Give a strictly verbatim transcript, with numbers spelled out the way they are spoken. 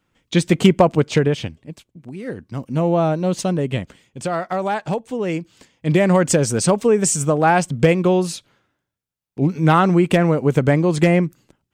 just to keep up with tradition. It's weird. No, no, uh, no Sunday game. It's our our la- hopefully, and Dan Hort says this. Hopefully, this is the last Bengals non-weekend with, with a Bengals game